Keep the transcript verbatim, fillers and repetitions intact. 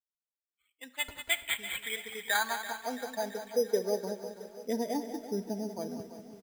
Im Text spielte die damals noch unbekannte Silke Roberts ihre erste größere Rolle.